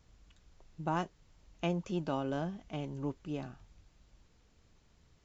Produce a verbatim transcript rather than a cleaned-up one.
Baht N T Dollars and Rupiah